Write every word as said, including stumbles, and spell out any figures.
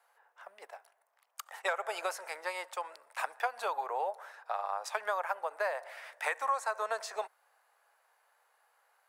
합니다. 여러분, 이것은 굉장히 좀 단편적으로 어, 설명을 한 건데, 베드로 사도는 지금